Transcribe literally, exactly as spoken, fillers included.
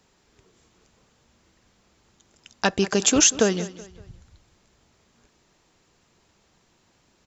а пикачу что ли